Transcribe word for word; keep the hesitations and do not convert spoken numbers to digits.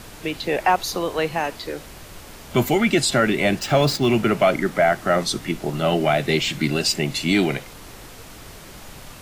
Me too. Absolutely had to. Before we get started, Ann, tell us a little bit about your background so people know why they should be listening to you when it